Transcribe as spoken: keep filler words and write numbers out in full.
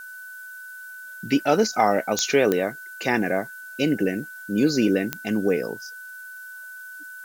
The others are Australia, Canada, England, New Zealand and Wales.